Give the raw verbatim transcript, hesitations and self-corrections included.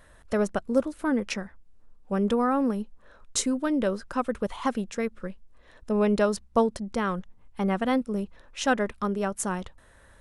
There was but little furniture, one door only, two windows covered with heavy drapery, the windows bolted down and evidently shuttered on the outside.